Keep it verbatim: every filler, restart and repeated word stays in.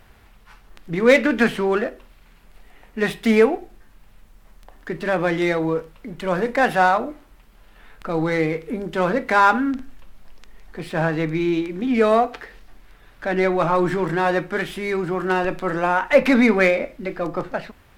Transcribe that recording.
Viu tota sola. L'estiu, que treballeu en tros de casau, que ho és en tros de camp, que s'ha de vir millor, que aneu a una jornada per si, una jornada per là, e que viu de qualque fa